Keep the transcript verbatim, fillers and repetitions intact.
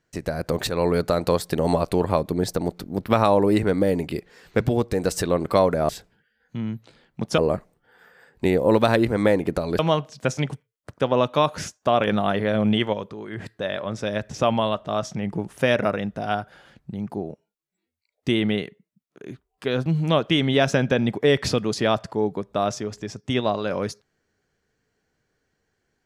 sitä, että onko siellä ollut jotain Tostin omaa turhautumista, mutta mut vähän on ollut ihme meininki. Me puhuttiin tästä silloin kauden alussa. Hmm. Mutta se on niin ollut vähän ihme meininki tallissa. Tässä niinku tavallaan kaksi tarinaa on nivoutuu yhteen. On se, että samalla taas niinku Ferrarin tämä niinku tiimi no tiimin jäsenten niinku exodus jatkuu, kun taas justiinsa tilalle olisi